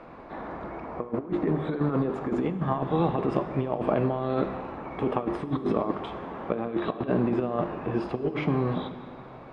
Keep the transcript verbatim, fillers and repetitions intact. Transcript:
Wo ich den Film dann jetzt gesehen habe, hat es mir auf einmal total zugesagt, weil halt gerade in dieser historischen